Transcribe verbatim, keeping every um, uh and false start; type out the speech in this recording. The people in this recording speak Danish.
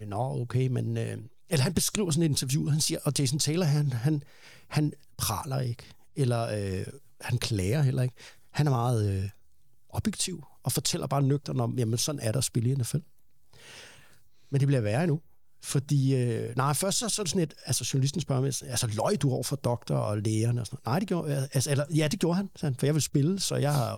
Nå, okay, men... Øh, eller han beskriver sådan et interview, han siger, og Jason Taylor, han, han, han praler ikke, eller øh, han klager heller ikke. Han er meget øh, objektiv, og fortæller bare nøgternt om, jamen sådan er der at spille i N F L. Men det bliver værre nu. Fordi, øh, nej, først så, så er det sådan et, altså journalisten spørger mig, altså løj du over for doktor og lægerne og sådan noget. Nej, det gjorde, altså, eller, ja, det gjorde han, for jeg vil spille, så jeg